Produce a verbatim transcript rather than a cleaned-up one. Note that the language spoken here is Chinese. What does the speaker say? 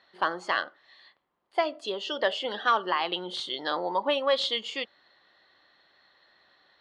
方向。在结束的讯号来临时呢，我们会因为失去